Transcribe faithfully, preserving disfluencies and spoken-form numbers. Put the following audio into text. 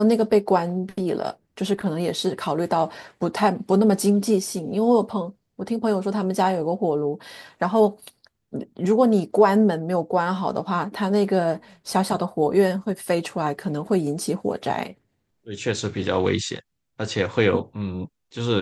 那个被关闭了，就是可能也是考虑到不太不那么经济性，因为我有朋我听朋友说他们家有个火炉，然后嗯如果你关门没有关好的话，它那个小小的火焰会飞出来，可能会引起火灾。对，确实比较危险，而且会有嗯，就是